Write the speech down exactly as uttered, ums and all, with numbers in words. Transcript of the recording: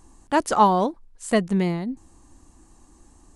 "That's all," said the man.